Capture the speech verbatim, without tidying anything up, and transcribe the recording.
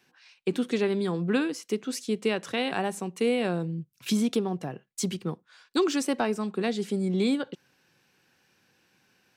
Et tout ce que j'avais mis en bleu, c'était tout ce qui était attrait à la santé euh, physique et mentale, typiquement. Donc, je sais par exemple que là, j'ai fini le livre.